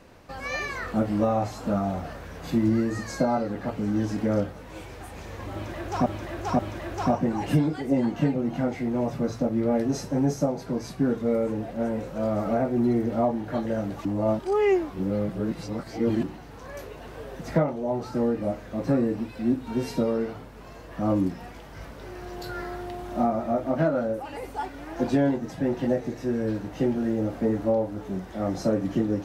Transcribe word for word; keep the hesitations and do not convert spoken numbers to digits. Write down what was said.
over the last uh, few years. It started a couple of years ago up, up, up in, King, in Kimberley Country, northwest W A. This, and this song's called Spirit Bird, and, and uh, I have a new album coming out in a few months. It's kind of a long story, but I'll tell you this story. Um, uh, I've had a, a journey that's been connected to the Kimberley, and I've been involved with the um, Save the Kimberley